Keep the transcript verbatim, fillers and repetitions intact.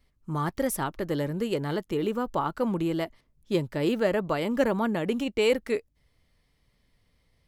மாத்திரை சாப்பிட்டதுல இருந்து என்னால தெளிவா பாக்க முடியல, என் கை வேற பயங்கரமா நடுங்கிட்டே இருக்கு.